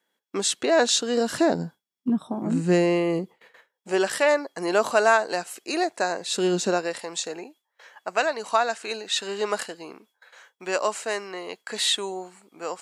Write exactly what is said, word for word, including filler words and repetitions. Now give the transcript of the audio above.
משפיע על שריר אחר. נכון. ו... ולכן אני לא יכולה להפעיל את השריר של הרחם שלי, אבל אני יכולה להפעיל שרירים אחרים, באופן קשוב, באופן